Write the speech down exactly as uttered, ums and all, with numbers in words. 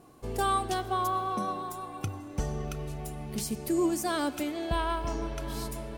Tant d'avant que si tu zabilaš